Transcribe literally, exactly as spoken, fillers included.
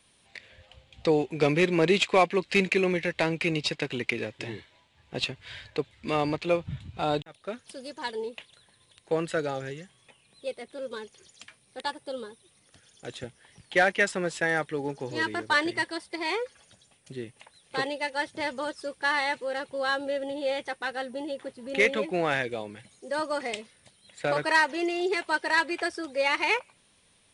तो गंभीर मरीज को आप लोग तीन किलोमीटर टांग के नीचे तक लेके जाते हैं? अच्छा, तो आ, मतलब आ, आपका सुगी फाड़नी। कौन सा गांव है ये? ये तेतुलमार, छोटा तेतुलमार। अच्छा, क्या क्या समस्याएं आप लोगों को हो रही है? यहाँ पर पानी का कष्ट है जी। पानी का कष्ट है, बहुत सूखा है, पूरा कुआं में भी नहीं है, चापाकल भी नहीं, कुछ भी नहीं है। कुआं है गाँव में? दो गो है, पोखरा भी नहीं है, पोखरा भी तो सूख गया है।